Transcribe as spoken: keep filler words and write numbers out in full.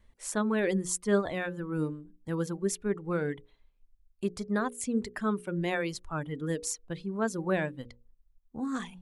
Somewhere in the still air of the room there was a whispered word. It did not seem to come from Mary's parted lips, but he was aware of it. Why?